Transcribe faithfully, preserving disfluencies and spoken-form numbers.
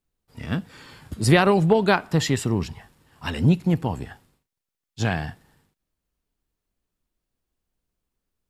Nie? Z wiarą w Boga też jest różnie. Ale nikt nie powie, że